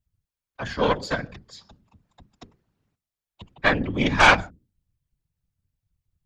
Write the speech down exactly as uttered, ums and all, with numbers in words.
a short circuit. And we have